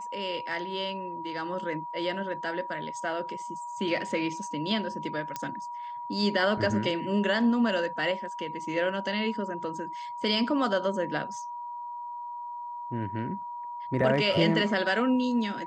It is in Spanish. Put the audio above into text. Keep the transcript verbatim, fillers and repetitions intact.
eh, alguien, digamos, ren- ella no es rentable para el Estado que sí siga seguir sosteniendo ese tipo de personas. Y dado caso que Ujú. hay un gran número de parejas que decidieron no tener hijos, entonces serían como dados aislados. Ujú. Mira, ve Porque que entre salvar un niño